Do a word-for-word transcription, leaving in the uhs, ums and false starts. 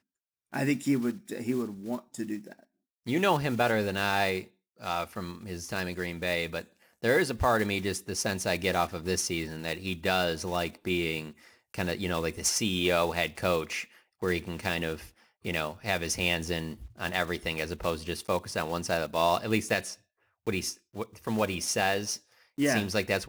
I think he would he would want to do that. You know him better than I uh, from his time in Green Bay, but there is a part of me, just the sense I get off of this season, that he does like being kind of, you know, like the C E O head coach, where he can kind of, you know, have his hands in on everything as opposed to just focus on one side of the ball. At least that's what he's, from what he says. Yeah. Seems like that's